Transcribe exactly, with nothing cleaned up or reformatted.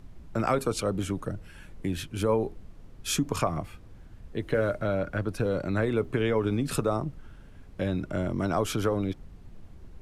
Een uitwedstrijd bezoeken is zo super gaaf. Ik uh, uh, heb het uh, een hele periode niet gedaan. En uh, mijn oudste zoon is